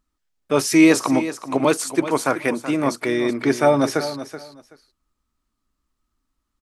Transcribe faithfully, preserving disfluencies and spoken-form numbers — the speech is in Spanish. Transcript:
Entonces sí, es como, como estos tipos argentinos que empezaron a hacer.